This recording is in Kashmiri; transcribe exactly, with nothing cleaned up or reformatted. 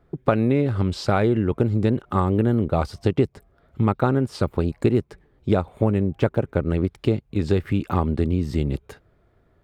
پننہِ ہمسایہِ لوٗکن ہٕنٛدٮ۪ن آنگنن گاسہٕ ژٔٹِتھ، مکانن صفٲیی کٔرِتھ یا ہونٮ۪ن چکر کرنٲوتھ کینہہ اضٲفی آمدنی زیٖنِتھ۔